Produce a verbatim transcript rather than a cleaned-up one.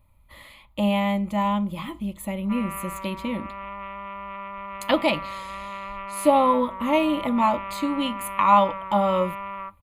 And um, yeah, the exciting news, so stay tuned. Okay, so I am about two weeks out of